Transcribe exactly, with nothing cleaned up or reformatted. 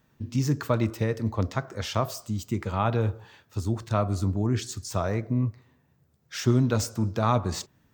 diese Qualität im Kontakt erschaffst, die ich dir gerade versucht habe, symbolisch zu zeigen. Schön, dass du da bist.